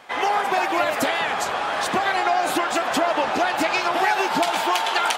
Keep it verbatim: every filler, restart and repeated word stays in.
More big left hands. Spot in all sorts of trouble. Glenn taking a really close look. Not